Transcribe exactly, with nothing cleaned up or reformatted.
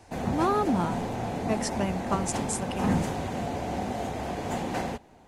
"Mamma!" exclaimed Constance, looking up.